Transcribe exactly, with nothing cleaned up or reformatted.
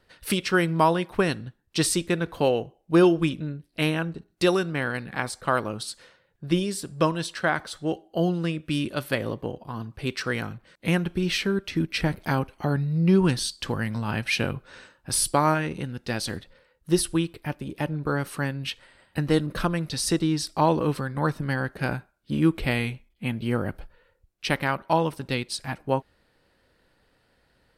featuring Molly Quinn, Jessica Nicole, Will Wheaton, and Dylan Marin as Carlos. These bonus tracks will only be available on Patreon. And be sure to check out our newest touring live show, A Spy in the Desert, this week at the Edinburgh Fringe, and then coming to cities all over North America, U K, and Europe. Check out all of the dates at Welcome.